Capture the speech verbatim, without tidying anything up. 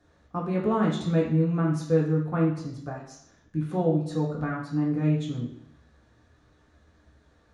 I'll be obliged to make the young man's further acquaintance, Bess, before we talk about an engagement."